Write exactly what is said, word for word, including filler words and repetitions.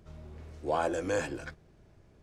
وعلى مهلك.